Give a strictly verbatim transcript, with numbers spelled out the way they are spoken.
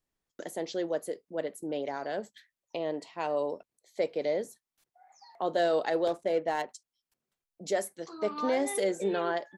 essentially what's it, what it's made out of and how thick it is. Although I will say that just the thickness is not